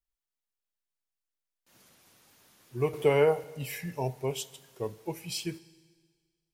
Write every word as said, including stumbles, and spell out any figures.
L'auteur y fut en poste comme officier.